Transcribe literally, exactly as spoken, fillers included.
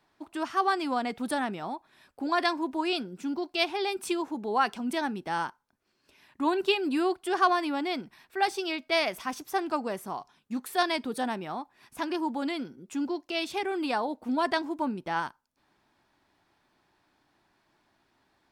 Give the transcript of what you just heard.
주 하원 의원에 도전하며 공화당 후보인 중국계 헬렌 치우 후보와 경쟁합니다. 론 김 뉴욕주 하원 의원은 플러싱 일대 사십 선거구에서 육 선에 도전하며 상대 후보는 중국계 셰론 리아오 공화당 후보입니다.